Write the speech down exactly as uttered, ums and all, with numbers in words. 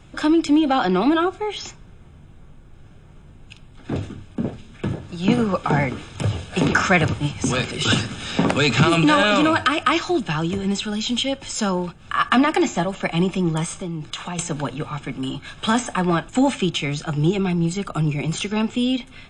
Coming to me about annulment offers? You are incredibly selfish. Wait, wait calm no, down. You know what? I, I hold value in this relationship, so I, I'm not going to settle for anything less than twice of what you offered me. Plus, I want full features of me and my music on your Instagram feed.